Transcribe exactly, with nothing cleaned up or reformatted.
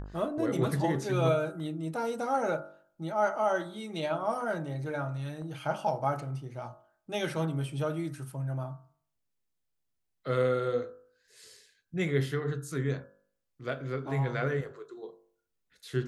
啊，那我我这个你们从这情况。个你你大一大二的，你二二一年、二二年这两年还好吧？整体上，那个时候你们学校就一直封着吗？呃，那个时候是自愿，来来那个来的人哦也不多，